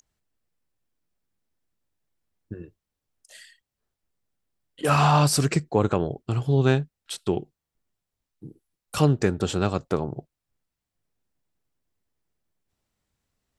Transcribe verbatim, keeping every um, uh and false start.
うん。いやー、それ結構あるかも。なるほどね。ちょっと、観点としてはなかったかも。